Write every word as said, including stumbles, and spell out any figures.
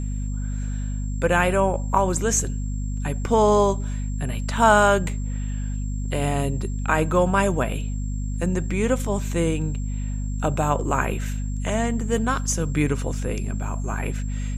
But I don't always listen. I pull and I tug and I go my way. And the beautiful thing about life, and the not so beautiful thing about life,